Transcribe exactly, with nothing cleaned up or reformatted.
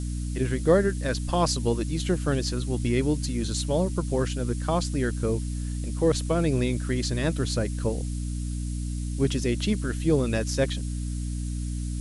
It is regarded as possible that Eastern furnaces will be able to use a smaller proportion of the costlier coke and correspondingly increase in anthracite coal, which is a cheaper fuel in that section.